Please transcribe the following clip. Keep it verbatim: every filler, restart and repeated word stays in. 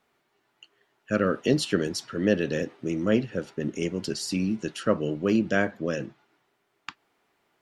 Had our instruments permitted it, we might have been able to see the trouble way back when.